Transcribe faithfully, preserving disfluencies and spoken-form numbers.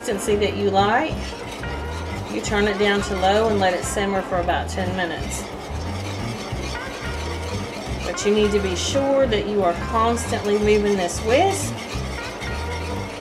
consistency that you like, you turn it down to low and let it simmer for about ten minutes. But you need to be sure that you are constantly moving this whisk